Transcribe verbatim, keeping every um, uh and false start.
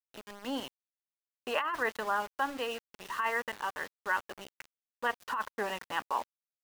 even mean? The average allows some days to be higher than others throughout the week. Let's talk through an example.